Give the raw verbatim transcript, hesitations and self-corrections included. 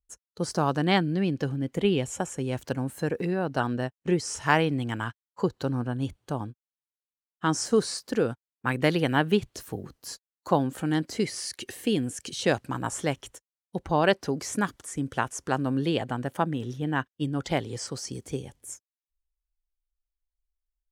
då staden ännu inte hunnit resa sig efter de förödande rysshärjningarna sjuttonhundranitton. Hans hustru, Magdalena Wittfot, kom från en tysk-finsk köpmannasläkt och paret tog snabbt sin plats bland de ledande familjerna i Norrtälje societet.